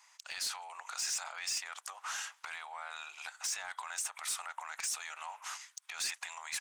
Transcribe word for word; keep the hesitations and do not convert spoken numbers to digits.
eso nunca se sabe, es cierto, pero igual, sea con esta persona con la que estoy o no, yo sí tengo mis